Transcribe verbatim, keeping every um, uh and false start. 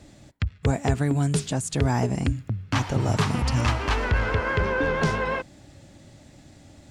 where everyone's just arriving at the Love Motel.